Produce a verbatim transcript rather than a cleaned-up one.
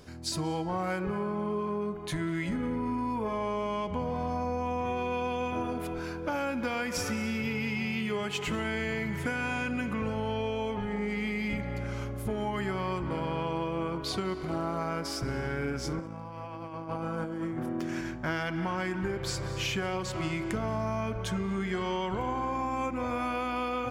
So I look to you above, and I see your strength and glory, for your love surpasses life, and my lips shall speak out to your honor.